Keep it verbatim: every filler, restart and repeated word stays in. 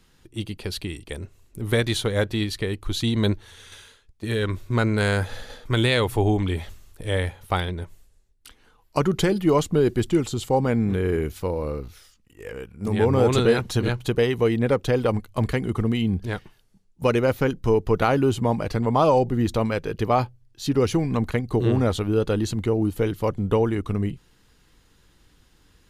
ikke kan ske igen. Hvad det så er, det skal jeg ikke kunne sige, men øh, man, øh, man lærer jo forhåbentlig af fejlene. Og du talte jo også med bestyrelsesformanden øh, for ja, nogle ja, måneder måned, tilbage, ja. Til, ja. tilbage, hvor I netop talte om, omkring økonomien, ja. Hvor det i hvert fald på, på dig lød som om, at han var meget overbevist om, at, at det var situationen omkring corona mm. og så videre, der ligesom gjorde udfald for den dårlige økonomi.